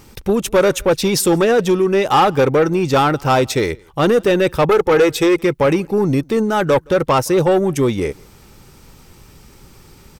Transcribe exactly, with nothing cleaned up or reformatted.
પૂછપરછ પછી સોમયાજુલુને આ ગરબડની જાણ થાય છે અને તેને ખબર પડે છે કે પડીકું નીતિનના ડૉક્ટર પાસે હોવું જોઈએ.